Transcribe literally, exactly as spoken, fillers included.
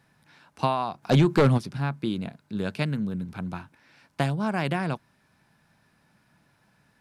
พออายุเกินหกสิบห้าปีเนี่ยเหลือแค่ หนึ่งหมื่นหนึ่งพัน บาทแต่ว่ารายได้เรา